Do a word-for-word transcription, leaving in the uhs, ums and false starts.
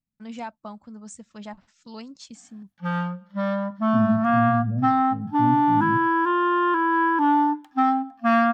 No Japão, quando você for já fluentíssimo. Sim, sim, bastante, bastante.